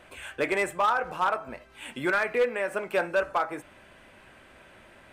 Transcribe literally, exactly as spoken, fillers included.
लेकिन इस बार भारत ने यूनाइटेड नेशन के अंदर पाकिस्तान